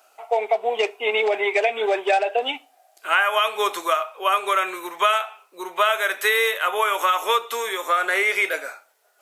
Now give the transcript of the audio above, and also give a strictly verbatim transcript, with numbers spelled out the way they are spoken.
Akkon qabuu jettiini walii galanii wal jaalatanii. Haa waan gootu gaa waan godhan gurbaa gurbaa gartee aboo yookaan kootu yookaan hiikii dhagaa.